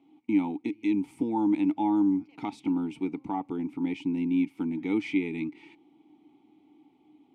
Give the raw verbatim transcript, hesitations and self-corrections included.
you know, inform and arm customers with the proper information they need for negotiating.